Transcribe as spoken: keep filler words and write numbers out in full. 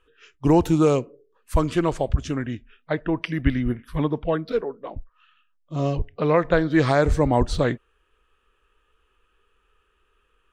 Growth is a function of opportunity. I totally believe it. It's one of the points I wrote down. Uh, a lot of times we hire from outside.